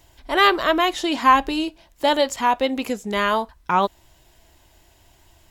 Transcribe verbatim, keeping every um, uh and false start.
And I'm I'm actually happy that it's happened, because now I'll